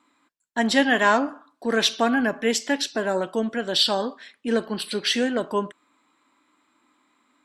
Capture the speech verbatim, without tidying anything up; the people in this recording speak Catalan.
En general, corresponen a préstecs per a la compra de sòl i la construcció i la compra.